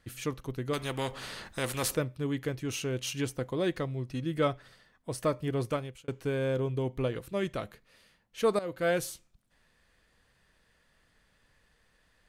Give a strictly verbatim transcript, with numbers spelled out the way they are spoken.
w środku tygodnia, bo w następny weekend już trzydziesta kolejka, Multiliga, ostatnie rozdanie przed rundą playoff. No i tak, środa L K S,